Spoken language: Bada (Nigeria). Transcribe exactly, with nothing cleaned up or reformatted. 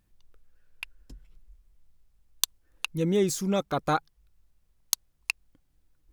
Nyamia isuna kata.